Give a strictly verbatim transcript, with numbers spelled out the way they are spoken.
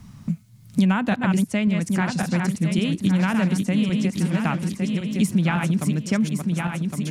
Не надо обесценивать не качество надо этих людей, и не надо обесценивать их результаты, и смеяться там над тем, что смеяться.